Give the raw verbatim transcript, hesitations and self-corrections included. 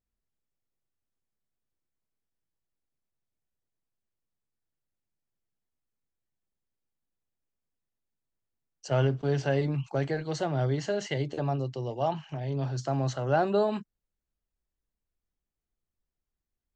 Sale, pues ahí cualquier cosa me avisas y ahí te mando todo, va. Ahí nos estamos hablando.